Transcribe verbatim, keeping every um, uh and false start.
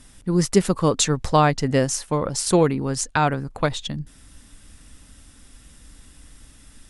It was difficult to reply to this, for a sortie was out of the question.